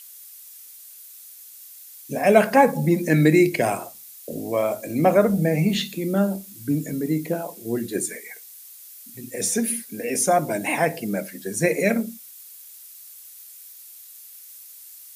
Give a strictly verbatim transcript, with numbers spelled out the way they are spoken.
العلاقات بين أمريكا والمغرب ماهيش كيما بين أمريكا والجزائر. للأسف العصابة الحاكمة في الجزائر